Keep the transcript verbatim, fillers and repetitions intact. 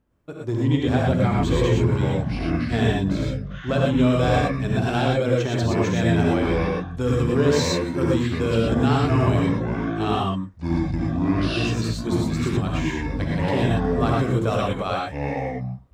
then you need to have that conversation with me and let me know that, and, and I have a better chance of understanding that way. The, the risk, or the, the not knowing, um, this is, this is too much. I can't, I'm not good without a goodbye.